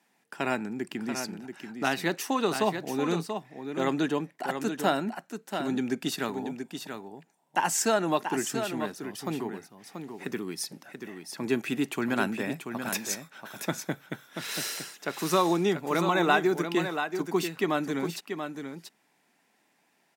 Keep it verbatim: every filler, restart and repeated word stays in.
가라앉는 느낌도 가라앉는 있습니다. 느낌도 날씨가 추워져서, 날씨가 오늘은, 추워져서 오늘은 여러분들 좀 따뜻한, 좀 따뜻한 기분 좀 느끼시라고, 좀 느끼시라고 따스한 음악들을 따스한 중심으로 해서 선곡을, 선곡을 해드리고 있습니다. 해드리고 있습니다. 정재현 피디 졸면 안 돼. 졸면 안 돼. 바깥에서. 자, 구사오오 님 오랜만에 라디오 듣게 듣고 싶게 만드는, 듣고 싶게 만드는